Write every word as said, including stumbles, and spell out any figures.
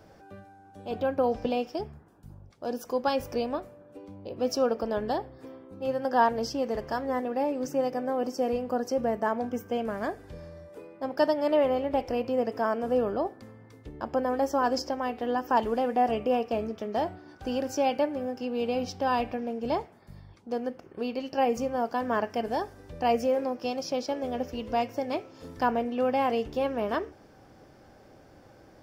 ഏറ്റവും ടോപ്പിലേക്ക് ഒരു scoop ice cream വെച്ച് കൊടുക്കുന്നുണ്ട്. ഇതൊന്ന് ഗാർണിഷ് ചെയ്തെടുക്കാം. ഞാനിവിടെ യൂസ് ചെയ്തേക്കുന്ന ഒരു ചെറിയും കുറച്ച് ബദാമും പിസ്തയുമാണ്. നമുക്കതെങ്ങനെ വേണമെങ്കിലും ഡെക്കറേറ്റ് ചെയ്തെടുക്കാവുന്നതേ ഉള്ളൂ. അപ്പോൾ നമ്മുടെ സ്വാദിഷ്ടമായിട്ടുള്ള ഫലൂഡ ഇവിടെ റെഡി ആയി കഴിഞ്ഞിട്ടുണ്ട്. തീർച്ചയായിട്ടും നിങ്ങൾക്ക് ഈ വീഡിയോ ഇഷ്ടമായിട്ടുണ്ടെങ്കിൽ ഇതൊന്ന് വീട്ടിൽ ട്രൈ ചെയ്ത് നോക്കാൻ മറക്കരുത്. ട്രൈ ചെയ്ത് നോക്കിയതിന് ശേഷം നിങ്ങളുടെ ഫീഡ്ബാക്ക്സ് എന്നെ കമൻറ്റിലൂടെ അറിയിക്കുകയും വേണം.